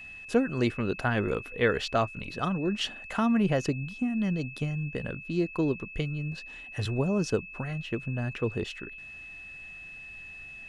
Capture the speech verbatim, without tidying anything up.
Certainly from the time of Aristophanes onwards, comedy has again and again been a vehicle of opinions as well as a branch of natural history.